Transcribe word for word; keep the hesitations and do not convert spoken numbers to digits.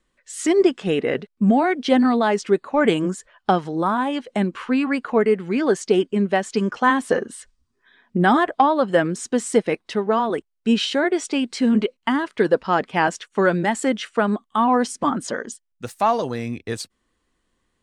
syndicated more generalized recordings of live and pre-recorded real estate investing classes, not all of them specific to Raleigh. Be sure to stay tuned after the podcast for a message from our sponsors. The following is